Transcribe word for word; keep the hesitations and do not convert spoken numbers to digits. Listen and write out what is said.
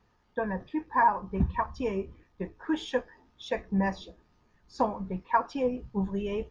Dans la plupart des quartiers de Küçükçekmece sont des quartiers ouvriers